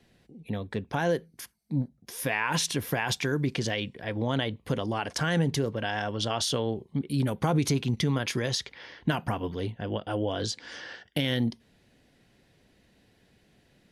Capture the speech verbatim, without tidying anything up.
you know, good pilot fast or faster because I, I, one, I put a lot of time into it, but I was also, you know, probably taking too much risk. Not probably, I, I was. And